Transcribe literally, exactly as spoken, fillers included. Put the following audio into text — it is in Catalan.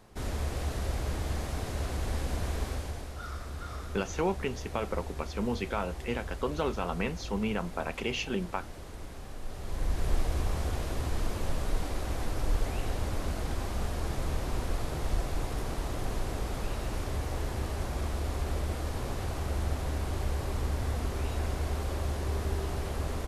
La seua principal preocupació musical era que tots els elements s'uniren per acréixer l'impacte.